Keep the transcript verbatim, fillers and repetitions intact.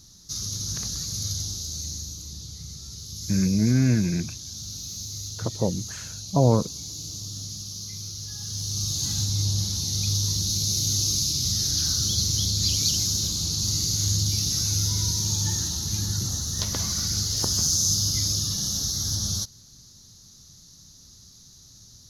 อืมครับผมโอ้